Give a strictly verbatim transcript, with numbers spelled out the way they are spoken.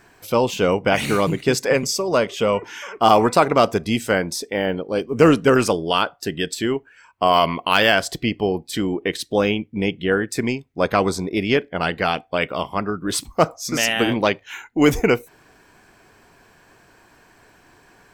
Fell Show back here on the Kist and Solak Show. Uh, we're talking about the defense, and like there's there's a lot to get to. Um, I asked people to explain Nate Gerry to me like I was an idiot, and I got like a hundred responses, Man. But like within a